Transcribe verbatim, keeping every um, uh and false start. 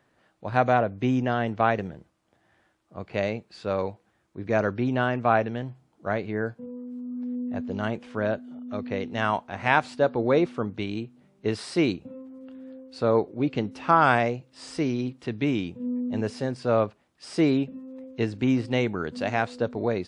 Well, how about a B nine vitamin? Okay, so we've got our B nine vitamin right here at the ninth fret. Okay, now a half step away from B is C. So we can tie C to B in the sense of C is B's neighbor. It's a half step away.